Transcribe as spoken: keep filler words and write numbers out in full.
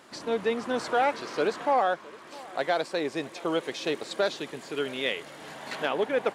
No dings, no scratches. So this car, I gotta say, is in terrific shape, especially considering the age. Now, looking at the